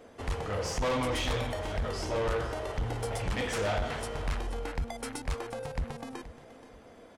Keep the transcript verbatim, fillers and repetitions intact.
We'll go slow motion, I go slower, I can mix it up.